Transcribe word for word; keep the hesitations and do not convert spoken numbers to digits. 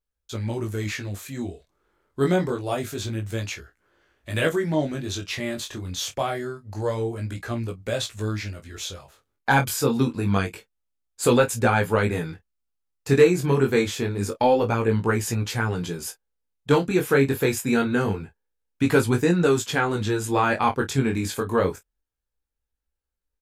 Some motivational fuel. Remember, life is an adventure, and every moment is a chance to inspire, grow, and become the best version of yourself. Absolutely, Mike. So let's dive right in. Today's motivation is all about embracing challenges. Don't be afraid to face the unknown, because within those challenges lie opportunities for growth.